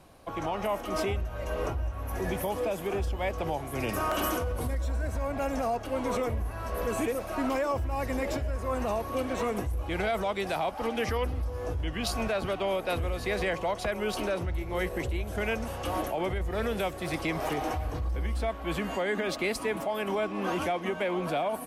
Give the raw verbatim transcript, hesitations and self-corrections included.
Die Mannschaften sehen und ich hoffe, dass wir das so weitermachen können. Nächste Saison dann in der Hauptrunde schon. Das ist die Neuauflage nächste Saison in der Hauptrunde schon. Die Neuauflage in der Hauptrunde schon. Wir wissen, dass wir, da, dass wir da sehr, sehr stark sein müssen, dass wir gegen euch bestehen können. Aber wir freuen uns auf diese Kämpfe. Wie gesagt, wir sind bei euch als Gäste empfangen worden. Ich glaube, ihr bei uns auch.